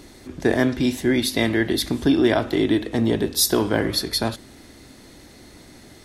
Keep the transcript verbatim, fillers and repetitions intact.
The M P three standard is completely outdated, and yet it's still very successful.